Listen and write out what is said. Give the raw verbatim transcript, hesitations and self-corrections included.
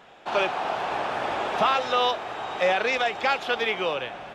Fallo e arriva il calcio di rigore.